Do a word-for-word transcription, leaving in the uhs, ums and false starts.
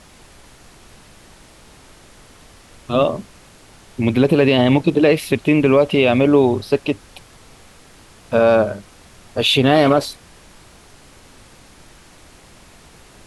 اه، الموديلات اللي دي يعني ممكن تلاقي الستين دلوقتي يعملوا سكة آه عشرينية مثلا.